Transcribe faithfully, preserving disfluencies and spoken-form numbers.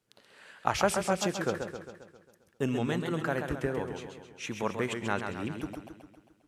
Așa se face că, în momentul în care tu te rogi și vorbești în alte limbi,